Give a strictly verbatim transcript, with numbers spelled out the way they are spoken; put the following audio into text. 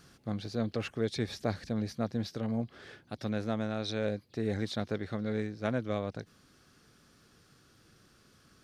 Mám přece jenom trošku větší vztah k těm listnatým stromům a to neznamená, že ty jehličnaté bychom měli zanedbávat. Tak